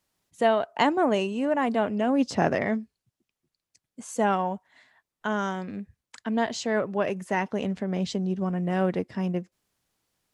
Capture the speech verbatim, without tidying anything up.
So Emily, you and I don't know each other. So um, I'm not sure what exactly information you'd want to know to kind of